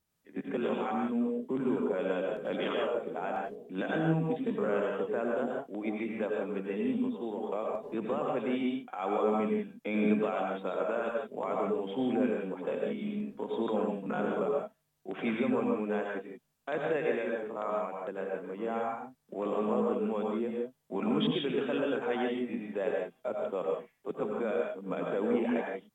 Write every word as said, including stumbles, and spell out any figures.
يتكلموا عنه كل وكالات الإغاثة في العالم، لأنه باستمرار القتال ده واستهداف المدنيين بصورة خاصة، إضافة لعوامل انقطاع المساعدات وعدم وصولها للمحتاجين بصورة مناسبة وفي زمن مناسب، أدى إلى الإفراغ عن ثلاث المجاعة والأمراض المعدية، والمشكلة اللي خلت الحاجة دي تزداد أكثر وتبقى مأساوية حقيقية.